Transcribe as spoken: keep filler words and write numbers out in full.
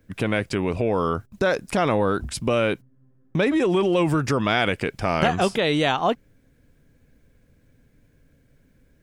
connected with horror. That kind of works, but maybe a little over dramatic at times. That, okay, yeah. I'll